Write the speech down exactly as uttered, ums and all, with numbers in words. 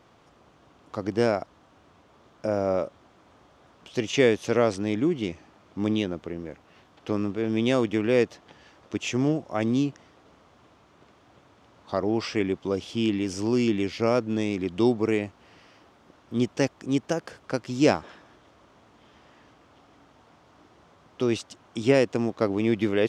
когда э, встречаются разные люди, мне, например, то, например, меня удивляет, почему они хорошие или плохие, или злые, или жадные, или добрые, не так, не так, как я. То есть я этому как бы не удивляюсь.